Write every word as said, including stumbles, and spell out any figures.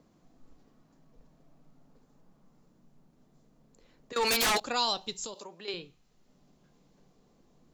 ты у меня украла пятьсот рублей